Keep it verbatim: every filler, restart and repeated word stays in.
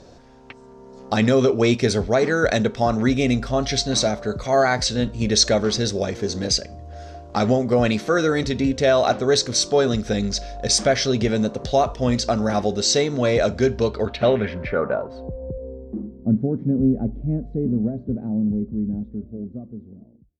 I know that Wake is a writer, and upon regaining consciousness after a car accident, he discovers his wife is missing. I won't go any further into detail at the risk of spoiling things, especially given that the plot points unravel the same way a good book or television show does. Unfortunately, I can't say the rest of Alan Wake Remastered holds up as well.